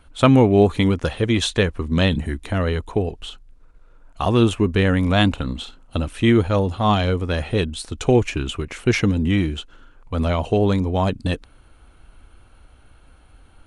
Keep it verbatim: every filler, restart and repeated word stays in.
Some were walking with the heavy step of men who carry a corpse. Others were bearing lanterns, and a few held high over their heads the torches which fishermen use when they are hauling the white net.